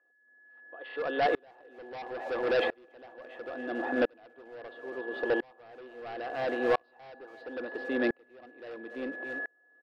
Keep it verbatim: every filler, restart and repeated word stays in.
وأشهد أن لا إله إلا الله وحده لا شريك له وأشهد أن محمدا عبده ورسوله صلى الله عليه وعلى آله وأصحابه وسلم تسليما كثيرا إلى يوم الدين.